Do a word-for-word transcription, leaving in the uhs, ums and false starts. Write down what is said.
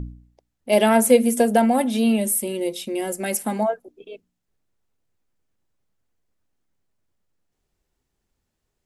Eram as revistas da modinha, assim, né? Tinha as mais famosas.